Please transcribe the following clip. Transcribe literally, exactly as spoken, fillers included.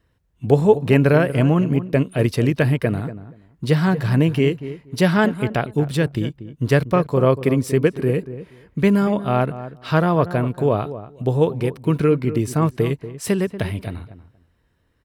ᱵᱚᱦᱚᱜ ᱜᱮᱸᱫᱽᱨᱟ ᱮᱢᱚᱱ ᱢᱤᱫᱴᱟᱝ ᱟᱹᱨᱤᱪᱟᱹᱞᱤ ᱛᱟᱦᱮᱸ ᱠᱟᱱᱟ ᱡᱟᱦᱟᱸ ᱜᱷᱟᱱᱮ ᱜᱮ ᱡᱟᱦᱟᱱ ᱮᱴᱟᱜ ᱩᱯᱚᱡᱟᱹᱛᱤ ᱡᱟᱨᱯᱟ ᱠᱚᱨᱟᱣ ᱠᱤᱨᱤᱧᱥᱮᱵᱮᱫ ᱨᱮ ᱵᱮᱱᱟᱣ ᱟᱨ ᱦᱟᱨᱟᱣ ᱟᱠᱟᱱ ᱠᱚᱣᱟᱜ ᱵᱚᱦᱚᱜ ᱜᱮᱫ ᱠᱩᱴᱨᱟᱹᱣ ᱜᱤᱰᱤ ᱥᱟᱣᱛᱮ ᱥᱮᱞᱮᱫ ᱛᱟᱦᱮᱸ ᱠᱟᱱᱟ ᱾